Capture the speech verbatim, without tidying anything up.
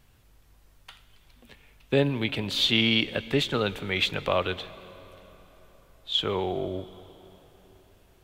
Then we can see additional information about it. So